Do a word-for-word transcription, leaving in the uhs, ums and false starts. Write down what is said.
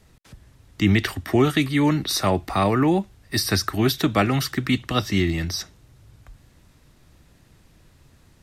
Die Metropolregion São Paulo ist das größte Ballungsgebiet Brasiliens.